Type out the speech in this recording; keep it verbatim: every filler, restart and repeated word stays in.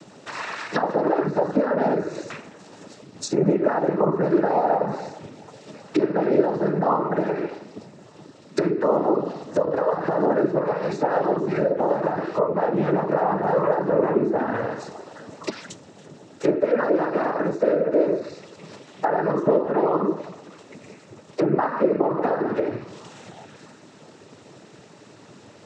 Ciudadanos de la bienvenidos del nombre de todos los trabajadores organizados y de todas las compañías trabajadoras organizadas que tengan acá presentes. Para nosotros es más que importante